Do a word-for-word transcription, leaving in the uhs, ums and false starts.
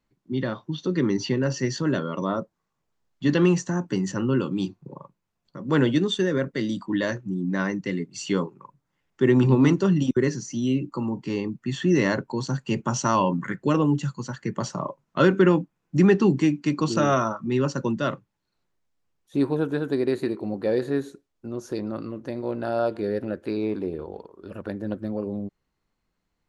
Mira, justo que mencionas eso, la verdad, yo también estaba pensando lo mismo. ¿Ah? O sea, bueno, yo no soy de ver películas ni nada en televisión, ¿no? Pero en mis Ujú. momentos libres, así como que empiezo a idear cosas que he pasado. Recuerdo muchas cosas que he pasado. A ver, pero dime tú, ¿qué, qué Sí, cosa me ibas a contar? sí, justo eso te quería decir, como que a veces, no sé, no, no tengo nada que ver en la tele o de repente no tengo algún